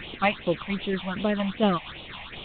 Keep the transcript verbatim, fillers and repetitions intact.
spiteful creatures weren't by themselves.